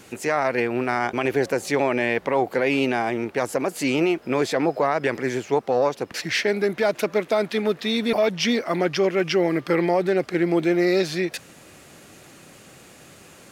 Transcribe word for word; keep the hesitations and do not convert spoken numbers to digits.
Iniziare una manifestazione pro-Ucraina in piazza Mazzini, noi siamo qua, abbiamo preso il suo posto. Si scende in piazza per tanti motivi, oggi a maggior ragione per Modena, per i modenesi.